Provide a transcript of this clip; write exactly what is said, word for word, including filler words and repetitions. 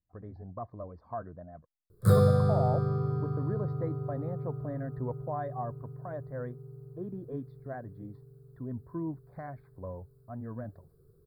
properties in Buffalo is harder than ever. Book a call with the real estate financial planner to apply our proprietary eighty-eight strategies to improve cash flow on your rentals.